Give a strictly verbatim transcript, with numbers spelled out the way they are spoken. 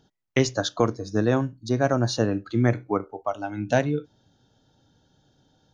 Estas Cortes de León llegaron a ser el primer cuerpo parlamentario